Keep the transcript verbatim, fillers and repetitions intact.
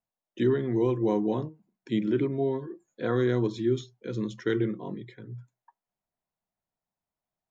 During World War One, the Littlemoor area was used as an Australian Army camp.